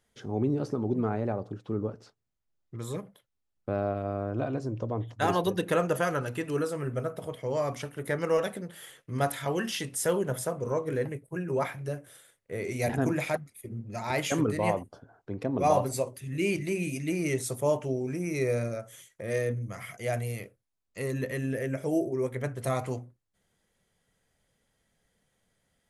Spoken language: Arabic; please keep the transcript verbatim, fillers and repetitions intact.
عشان هو مين اصلا موجود مع عيالي على طول طول الوقت؟ بالظبط. فلا، لازم طبعا لا انا تدرس ضد الكلام ده فعلا اكيد، ولازم البنات تاخد حقوقها بشكل كامل، ولكن ما تحاولش تساوي نفسها بالراجل، لان كل واحده آه، يعني احنا كل حد في- عايش في بنكمل الدنيا. بعض، بنكمل اه بعض. بالظبط، ليه ليه ليه صفاته، وليه آه، آه، يعني ال- ال- الحقوق والواجبات بتاعته.